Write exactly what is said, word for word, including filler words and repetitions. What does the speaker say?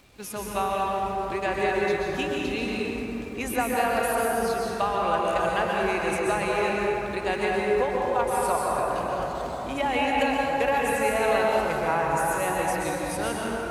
São Paulo, Brigadeiro de Quindim, Isabela Santos de Paula, Canavieiras, Bahia, Brigadeiro com Paçoca. E ainda Graziela Ferrari, Serra, Espírito Santo,